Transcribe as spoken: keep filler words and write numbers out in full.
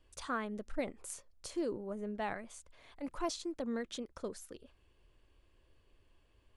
time the prince, too, was embarrassed, and questioned the merchant closely.